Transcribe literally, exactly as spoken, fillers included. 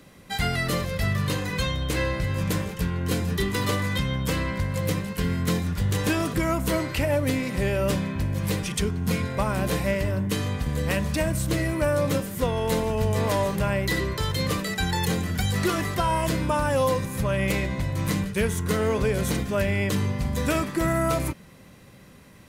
The girl from Carey Hill, she took me by the hand and danced me around the floor all night. Goodbye to my old flame, this girl is to blame. The girl from